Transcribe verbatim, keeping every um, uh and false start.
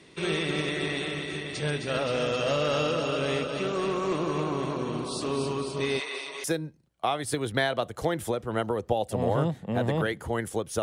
And obviously was mad about the coin flip, remember, with Baltimore. Mm-hmm, mm-hmm. Had the great coin flip